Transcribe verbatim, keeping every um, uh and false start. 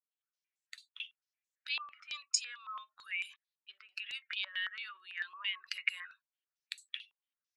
Piny tin tye ma okwe i digri piero aryo wiye angwen keken.